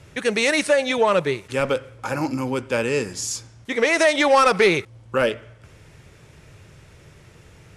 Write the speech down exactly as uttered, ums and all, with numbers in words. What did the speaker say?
You can be anything you want to be. Yeah, but I don't know what that is. You can be anything you want to be. Right.